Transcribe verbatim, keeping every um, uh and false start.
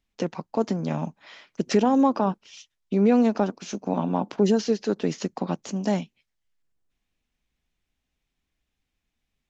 봤거든요. 그 드라마가 유명해가지고 아마 보셨을 수도 있을 것 같은데,